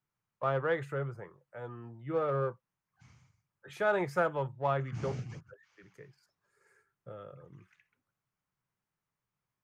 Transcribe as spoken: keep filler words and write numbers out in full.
by Regs for everything, and you are a shining example of why we don't think that should be the case. Um,